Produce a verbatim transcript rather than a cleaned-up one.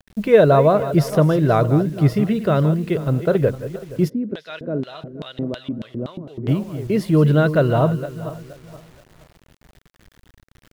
के अलावा इस समय लागू किसी भी कानून के अंतर्गत इसी प्रकार का लाभ पाने वाली महिलाओं को भी इस योजना का लाभ